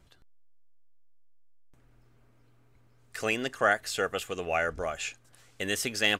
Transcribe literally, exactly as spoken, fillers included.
Clean the cracked surface with a wire brush. In this example,